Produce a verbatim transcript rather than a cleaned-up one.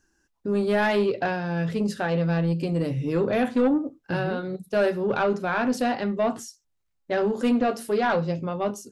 Toen jij uh, ging scheiden, waren je kinderen heel erg jong. Mm-hmm. Um, vertel even, hoe oud waren ze? En wat, ja, hoe ging dat voor jou, zeg maar? Wat,